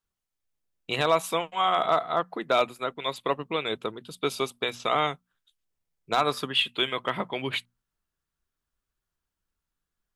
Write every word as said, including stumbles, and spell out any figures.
Em relação a, a- a cuidados, né, com o nosso próprio planeta. Muitas pessoas pensam, ah, nada substitui meu carro a combustão.